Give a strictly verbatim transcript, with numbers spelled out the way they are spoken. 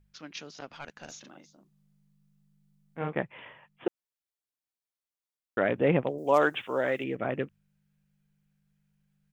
This one shows up how to customize them. Okay. So, they have a large variety of items.